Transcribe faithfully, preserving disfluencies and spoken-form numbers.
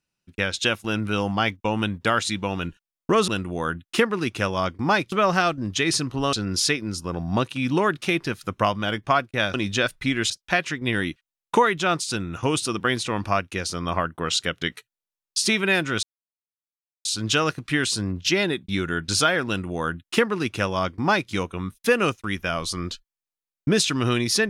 We cast Jeff Linville, Mike Bowman, Darcy Bowman, Rosalind Ward, Kimberly Kellogg, Mike Isabel Howden, Jason Pelosi, Satan's Little Monkey, Lord Caitiff, The Problematic Podcast, Tony, Jeff Peters, Patrick Neary, Corey Johnston, host of the Brainstorm Podcast and the Hardcore Skeptic, Stephen Andrus, Angelica Pearson, Janet Yoder, Desire Lindward, Kimberly Kellogg, Mike Yoakum, Finno three thousand, Mister Mahoney, Cindy